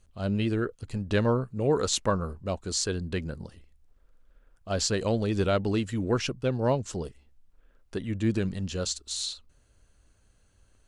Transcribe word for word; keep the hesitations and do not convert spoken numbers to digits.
I am neither a condemner nor a spurner, Malchus said indignantly. I say only that I believe you worship them wrongfully, that you do them injustice.